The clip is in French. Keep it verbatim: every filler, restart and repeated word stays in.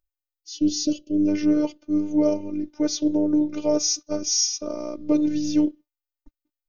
Ce serpent nageur peut voir les poissons dans l'eau grâce à sa bonne vision.